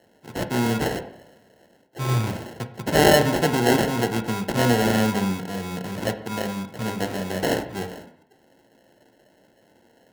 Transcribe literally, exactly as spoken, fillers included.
Does that mean that it's bad stipulation that we can turn it around and, and, and have some men come and back on that with